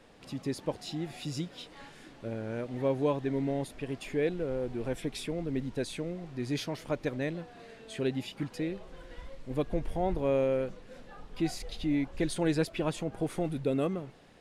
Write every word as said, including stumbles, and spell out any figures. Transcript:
Activité sportive, physique. Euh, on va avoir des moments spirituels, euh, de réflexion, de méditation, des échanges fraternels sur les difficultés. On va comprendre euh, qu'est-ce qui est, quelles sont les aspirations profondes d'un homme